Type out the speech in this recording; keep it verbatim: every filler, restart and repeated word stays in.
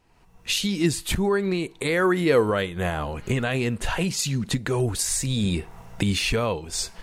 She is touring the area right now, and I entice you to go see these shows.